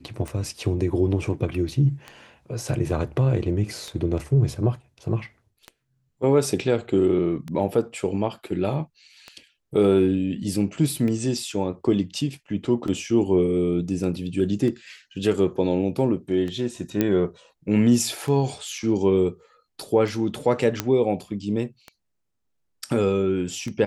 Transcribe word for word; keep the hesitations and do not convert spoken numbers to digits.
équipes en face qui ont des gros noms sur le papier aussi, euh, ça les arrête pas et les mecs se donnent à fond et ça marque, ça marche. Ouais, ouais, c'est clair que, bah, en fait, tu remarques que là, euh, ils ont plus misé sur un collectif plutôt que sur euh, des individualités. Je veux dire, euh, pendant longtemps, le P S G, c'était, euh, on mise fort sur euh, trois jou- trois, quatre joueurs, entre guillemets, euh, super